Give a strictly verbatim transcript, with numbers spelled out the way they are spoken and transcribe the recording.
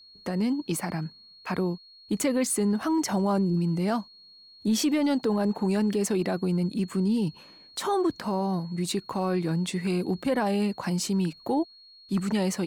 있다는 이 사람, 바로 이 책을 쓴 황정원님인데요. 이십여 년 동안 공연계에서 일하고 있는 이분이 처음부터 뮤지컬, 연주회, 오페라에 관심이 있고 이 분야에서